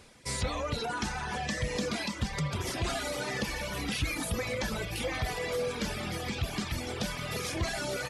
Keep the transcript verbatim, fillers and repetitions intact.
So live, thrilling keeps me in the game. Thrilling.